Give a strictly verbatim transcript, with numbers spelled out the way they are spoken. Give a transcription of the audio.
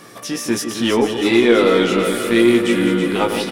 C'est Skio et euh, je fais du graphisme